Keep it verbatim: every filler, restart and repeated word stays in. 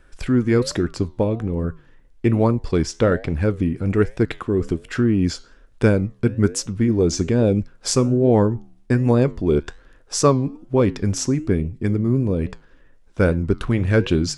through the outskirts of Bognor, in one place dark and heavy under a thick growth of trees, then, amidst villas again, some warm and lamplit, some white and sleeping in the moonlight, then between hedges